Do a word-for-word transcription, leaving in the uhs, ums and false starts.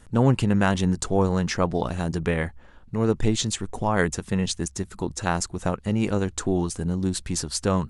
No one can imagine the toil and trouble I had to bear, nor the patience required to finish this difficult task without any other tools than a loose piece of stone.